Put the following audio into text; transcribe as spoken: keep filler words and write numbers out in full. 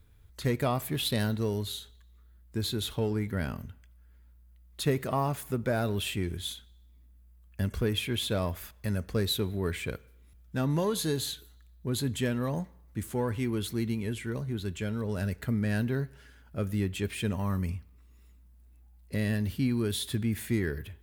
Take off your sandals. This is holy ground. Take off the battle shoes and place yourself in a place of worship. Now, Moses was a general. Before he was leading Israel, he was a general and a commander of the Egyptian army. And he was to be feared.